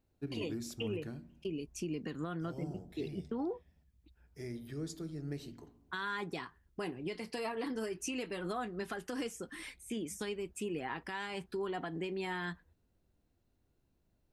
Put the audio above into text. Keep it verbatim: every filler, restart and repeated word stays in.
¿De dónde Chile, vives, Chile, Mónica? Chile, Chile, perdón, no te Oh, ok. dije. ¿Y tú? Eh, yo estoy en México. Ah, ya. Bueno, yo te estoy hablando de Chile, perdón, me faltó eso. Sí, soy de Chile. Acá estuvo la pandemia